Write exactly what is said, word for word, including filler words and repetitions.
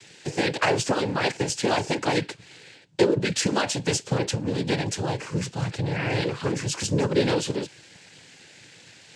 I was telling Mike this too. I think like it would be too much at this point to really get into like who's black and who's because nobody knows who it is.